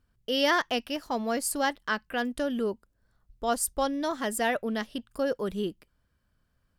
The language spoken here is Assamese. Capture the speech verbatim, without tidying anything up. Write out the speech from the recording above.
এয়া একে সময়ছোৱাত আক্ৰান্ত লোক পঁচপন্ন হাজাৰ ঊনাশীতকৈ অধিক।